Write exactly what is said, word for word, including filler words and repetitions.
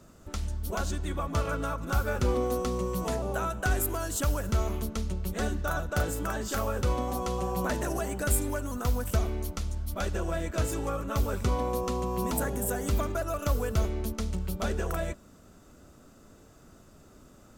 wa swi tiva mara na ku navelo tata ismail xa wena tata ismail xa wena by the way kasi wena na n'wehla by the way kasi wena na n'wehlo ni tsakisa hi fambelo ra wena by the way